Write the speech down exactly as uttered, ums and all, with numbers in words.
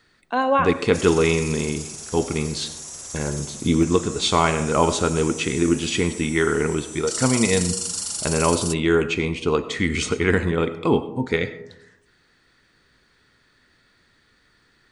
Oh, wow. They kept delaying the openings, and you would look at the sign, and then all of a sudden they would change. They would just change the year, and it would be like coming in, and then all of a sudden the year had changed to like two years later, and you're like, oh, okay.